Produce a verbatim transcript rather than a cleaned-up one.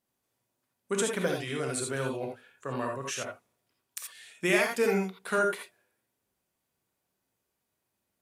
which I commend to you and is available from our bookshop. The Acton Kirk